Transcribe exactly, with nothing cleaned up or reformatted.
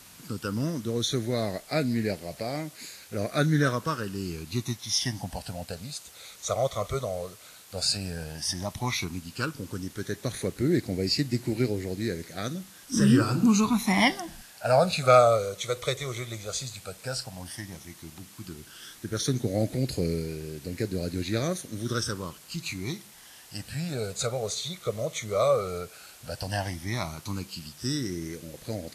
notamment de recevoir Anne Muller-Rapart. Alors Anne Muller-Rapart, elle est diététicienne comportementaliste. Ça rentre un peu dans, dans ces, ces approches médicales qu'on connaît peut-être parfois peu et qu'on va essayer de découvrir aujourd'hui avec Anne. Salut oui, Anne. Bonjour Raphaël. Alors Anne, tu vas, tu vas te prêter au jeu de l'exercice du podcast, comme on le fait avec beaucoup de, de personnes qu'on rencontre dans le cadre de Radio Girafe. On voudrait savoir qui tu es, et puis euh, de savoir aussi comment tu as, euh, bah, t'en es arrivé à ton activité, et on, après on rentre